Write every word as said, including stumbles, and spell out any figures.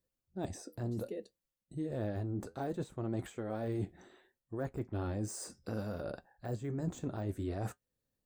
Nice. And which is good. Yeah, and I just want to make sure I recognize, uh, as you mentioned I V F,